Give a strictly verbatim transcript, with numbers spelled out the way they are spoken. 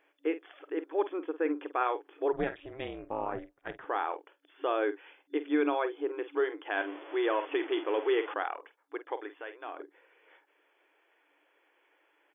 it's important to think about what we actually mean by a crowd. So if you and I in this room, Ken, we are two people, are we a crowd? We'd probably say no.